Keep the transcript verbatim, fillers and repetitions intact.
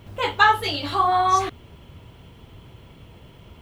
เกล็ดปลาสีทอง